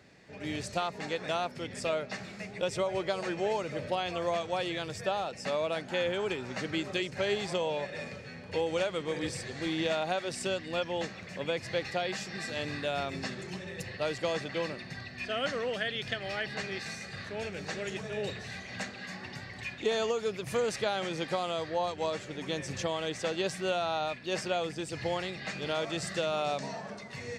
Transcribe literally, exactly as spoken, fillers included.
It was tough and getting after it, so that's what we're going to reward. If you're playing the right way, you're going to start. So I don't care who it is. It could be D Ps or or whatever, but we, we uh, have a certain level of expectations, and um, those guys are doing it. So overall, how do you come away from this tournament? What are your thoughts? Yeah, look, the first game was a kind of whitewash with against the Chinese. So yesterday, uh, yesterday was disappointing. You know, just um,